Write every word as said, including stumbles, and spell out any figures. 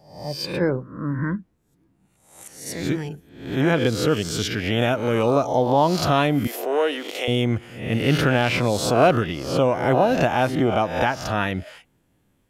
That's true. Mm-hmm. Certainly. You had been serving Sister Jean at Loyola a long time before you became an international celebrity. So I wanted to ask you about that time.